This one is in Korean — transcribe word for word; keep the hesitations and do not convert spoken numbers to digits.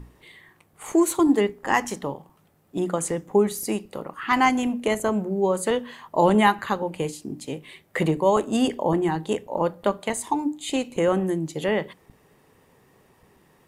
후손들까지도 이것을 볼 수 있도록 하나님께서 무엇을 언약하고 계신지, 그리고 이 언약이 어떻게 성취되었는지를